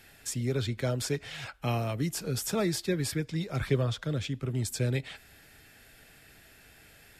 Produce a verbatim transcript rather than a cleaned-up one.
sýr, říkám si. A víc zcela jistě vysvětlí archivářka naší první scény